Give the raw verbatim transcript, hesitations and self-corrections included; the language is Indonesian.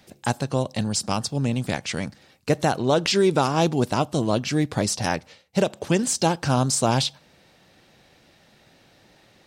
ethical, and responsible manufacturing. Get that luxury vibe without the luxury price tag. Hit up quince.com slash